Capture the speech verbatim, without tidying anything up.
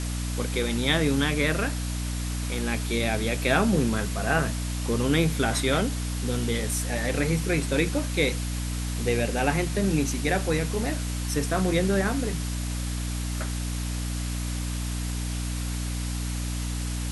porque venía de una guerra en la que había quedado muy mal parada, con una inflación donde hay registros históricos que de verdad la gente ni siquiera podía comer, se está muriendo de hambre.